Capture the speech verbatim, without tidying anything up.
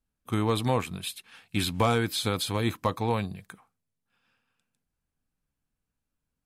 возможность избавиться от своих поклонников.